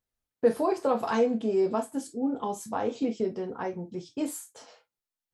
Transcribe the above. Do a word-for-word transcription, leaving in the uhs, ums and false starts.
Bevor ich darauf eingehe, was das Unausweichliche denn eigentlich ist,